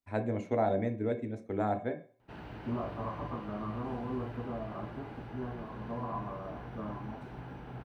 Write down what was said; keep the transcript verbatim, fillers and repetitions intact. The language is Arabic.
حد مشهور عالميًا دلوقتي الناس كلّها عارفاه؟ لأ صراحةً، ده أنا زي ما باقول لك كده على الفيسبوك يعني أنا بادوّر على حاجة مصري.